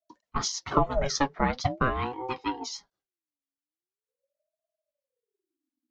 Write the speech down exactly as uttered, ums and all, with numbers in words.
as commonly separated by nivees.